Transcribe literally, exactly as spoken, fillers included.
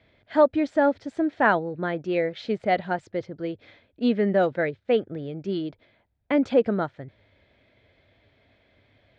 "Help yourself to some fowl, my dear," she said hospitably, even though very faintly indeed, "and take a muffin."